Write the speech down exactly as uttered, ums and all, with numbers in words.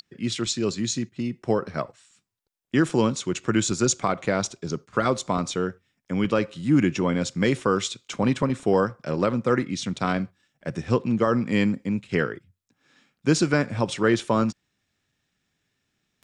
Easter Seals U C P Port Health. Earfluence, which produces this podcast, is a proud sponsor, and we'd like you to join us May first, twenty twenty-four at eleven thirty Eastern Time at the Hilton Garden Inn in Cary. This event helps raise funds